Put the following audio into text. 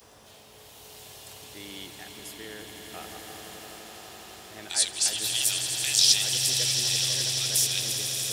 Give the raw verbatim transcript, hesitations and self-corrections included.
the atmosphere. Uh, and I, I just, I just think that's another paradox. I just think it's